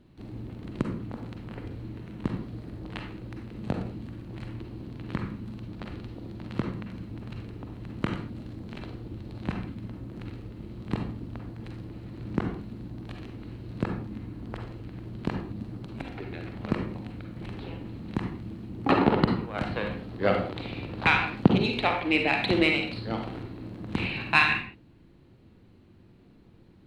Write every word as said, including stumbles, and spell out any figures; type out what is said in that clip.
Yeah. Uh, can you talk to me about two minutes? Yeah. Uh,